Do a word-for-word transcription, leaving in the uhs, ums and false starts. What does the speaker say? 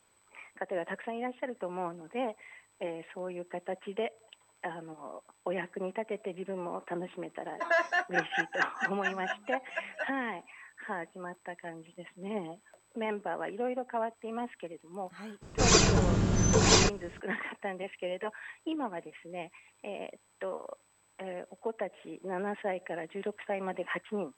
方がたくさんいらっしゃると思うので、えー、そういう形であのお役に立てて自分も楽しめたら嬉しいと思いまして、はい、始まった感じですね。メンバーはいろいろ変わっていますけれども、はい、人数少なかったんですけれど、今はですね、えーっとえー、お子たちななさいからじゅうろくさいまではちにん